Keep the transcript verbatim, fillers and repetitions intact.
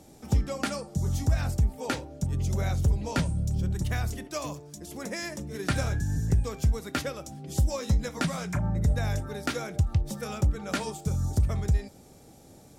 But you don't know what you asking for, yet you ask for more. Shut the casket door, it's when here, it is done. They thought you was a killer, you swore you'd never run. Nigga died with his gun, still up in the holster, it's coming in.